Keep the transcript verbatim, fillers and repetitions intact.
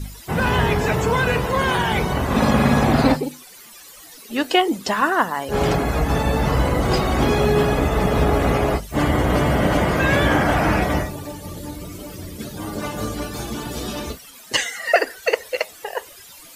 Thanks, it's running great! You can die.